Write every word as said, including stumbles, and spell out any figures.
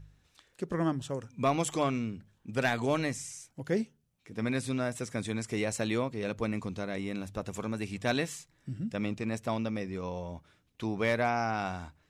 ¿Qué programamos ahora? Vamos con Dragones. Ok. Que también es una de estas canciones que ya salió, que ya la pueden encontrar ahí en las plataformas digitales. Uh-huh. También tiene esta onda medio tubera,